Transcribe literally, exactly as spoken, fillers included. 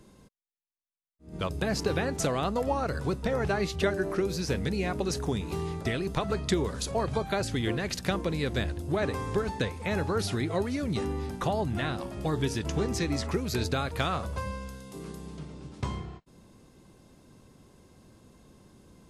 The best events are on the water with Paradise Charter Cruises and Minneapolis Queen. Daily public tours or book us for your next company event, wedding, birthday, anniversary, or reunion. Call now or visit twin cities cruises dot com.